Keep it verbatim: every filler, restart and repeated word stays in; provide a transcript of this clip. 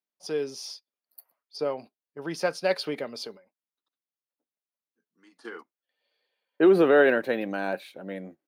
is, so it resets next week, I'm assuming. Me too. It was a very entertaining match. I mean,